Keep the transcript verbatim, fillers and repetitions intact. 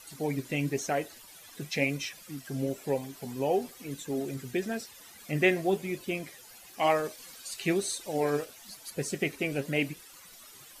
before you think decide to change, to move from, from law into, into business? And then what do you think are skills or specific things that maybe